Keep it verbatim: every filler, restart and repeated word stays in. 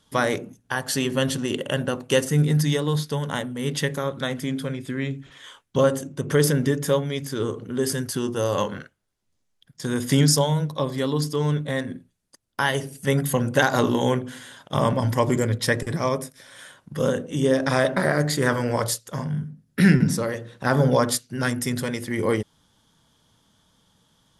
If I actually eventually end up getting into Yellowstone, I may check out nineteen twenty-three. But the person did tell me to listen to the um, to the theme song of Yellowstone, and I think from that alone, um, I'm probably gonna check it out. But yeah, I, I actually haven't watched um sorry, I haven't watched nineteen twenty-three or